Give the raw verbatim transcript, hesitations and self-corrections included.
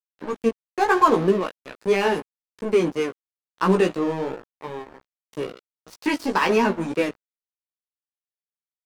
뭐 특별한 건 없는 것 같아요. 그냥 근데 이제 아무래도 어, 이렇게 스트레치 많이 하고 이래